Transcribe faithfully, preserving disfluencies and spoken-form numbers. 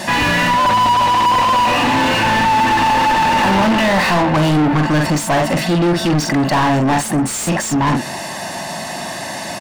I wonder how Wayne would live his life if he knew he was going to die in less than six months.